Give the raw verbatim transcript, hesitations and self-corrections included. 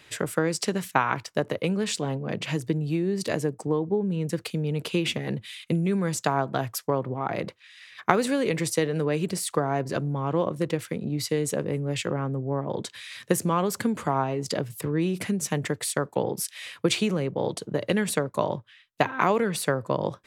which refers to the fact that the English language has been used as a global means of communication in numerous dialects worldwide. I was really interested in the way he describes a model of the different uses of English around the world. This model is comprised of three concentric circles, which he labeled the inner circle, the outer circle,